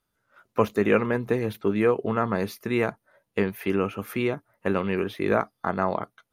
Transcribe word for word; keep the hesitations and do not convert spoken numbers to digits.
Posteriormente estudió una maestría en filosofía en la Universidad Anáhuac.